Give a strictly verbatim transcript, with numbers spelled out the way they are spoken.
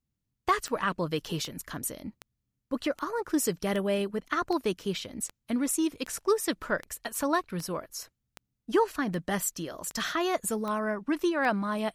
That's where Apple Vacations comes in. Book your all-inclusive getaway with Apple Vacations and receive exclusive perks at select resorts. You'll find the best deals to Hyatt, Zilara, Riviera Maya,